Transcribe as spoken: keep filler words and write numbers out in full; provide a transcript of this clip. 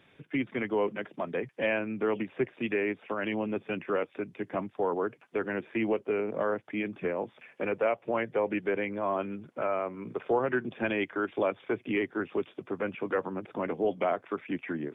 The feed's going to go out next Monday, and there will be sixty days for anyone that's interested to come forward. They're going to see what the R F P entails, and at that point, they'll be bidding on um, the four hundred ten acres less fifty acres, which the provincial government's going to hold back for future use.